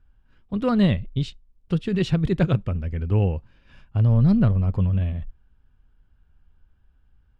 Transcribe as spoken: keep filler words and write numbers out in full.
本当はね、途中で喋りたかったんだけれど、あの、なんだろうな、このね、